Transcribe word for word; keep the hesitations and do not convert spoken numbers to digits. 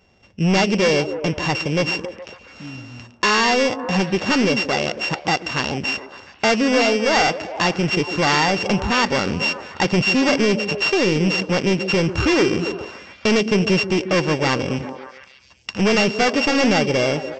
negative and pessimistic. I have become this way at, at times. Everywhere I look, I can see flaws and problems. I can see what needs to change, what needs to improve, and it can just be overwhelming. And when I focus on the negative,